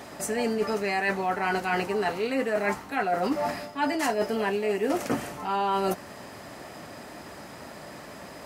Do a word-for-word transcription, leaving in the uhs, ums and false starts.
ഇന്നിപ്പോൾ വേറെ ബോർഡറാണ് കാണിക്കുന്നത്. നല്ലൊരു റെഡ് കളറും അതിനകത്ത് നല്ലൊരു